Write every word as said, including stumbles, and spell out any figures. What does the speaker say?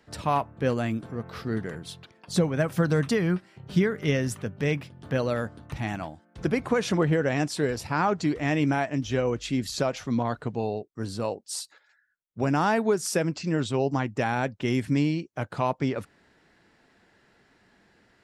top billing recruiters. So without further ado, here is the Big Biller panel. The big question we're here to answer is, how do Annie, Matt, and Joe achieve such remarkable results? When I was seventeen years old, my dad gave me a copy of